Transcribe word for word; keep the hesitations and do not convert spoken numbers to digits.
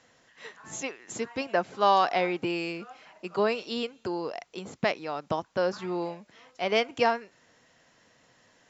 sweep sweeping the floor everyday going in to inspect your daughter's room and then keep on